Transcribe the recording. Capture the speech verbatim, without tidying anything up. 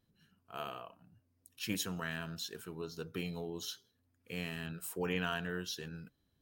um, Chiefs and Rams, if it was the Bengals and 49ers and